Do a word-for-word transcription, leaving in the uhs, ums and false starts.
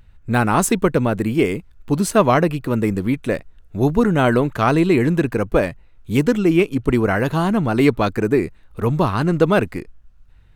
நான் ஆசைப்பட்ட மாதிரியே புதுசா வாடகைக்கு வந்த இந்த வீட்ல ஒவ்வொரு நாளும் காலைல எழுந்திருக்கறப்ப எதிர்லயே இப்படி ஒரு அழகான மலைய பாக்கறது ரொம்ப ஆனந்தமா இருக்கு.